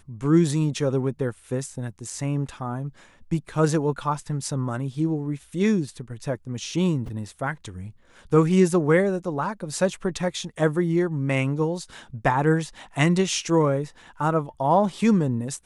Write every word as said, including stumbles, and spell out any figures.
bruising each other with their fists, and at the same time, because it will cost him some money, he will refuse to protect the machines in his factory, though he is aware that the lack of such protection every year mangles, batters, and destroys out of all humanness